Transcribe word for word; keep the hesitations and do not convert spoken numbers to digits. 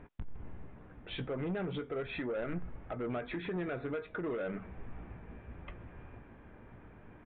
Przypominam, że prosiłem, aby Maciusia nie nazywać królem.